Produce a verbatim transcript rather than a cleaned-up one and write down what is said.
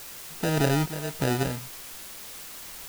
de la isla de Taiwán.